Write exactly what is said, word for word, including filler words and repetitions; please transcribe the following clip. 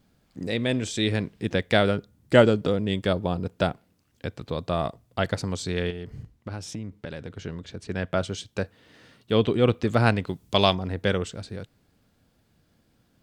ei mennyt siihen itse käytän, käytäntöön niinkään, vaan että, että tuota, aika semmoisia vähän simppeleitä kysymyksiä, että siinä ei päässyt sitten, joutu, jouduttiin vähän niin kuin palaamaan niihin perusasioihin.